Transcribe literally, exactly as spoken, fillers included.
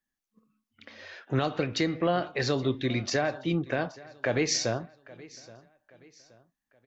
Un altre exemple és el d'utilitzar tinta que vessa